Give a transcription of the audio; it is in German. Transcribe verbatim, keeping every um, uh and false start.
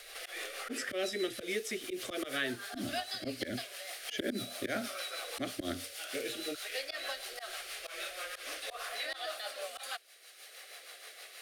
Quasi, man verliert sich in Träumereien. Okay, schön. Ja, mach mal. Ja, ist